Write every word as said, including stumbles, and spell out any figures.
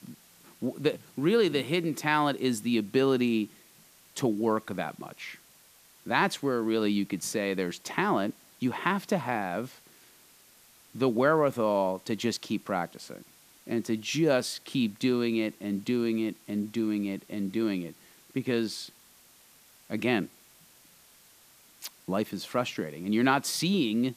The, really, the hidden talent is the ability to work that much. That's where really you could say there's talent. You have to have the wherewithal to just keep practicing and to just keep doing it and doing it and doing it and doing it. Because, again, life is frustrating and you're not seeing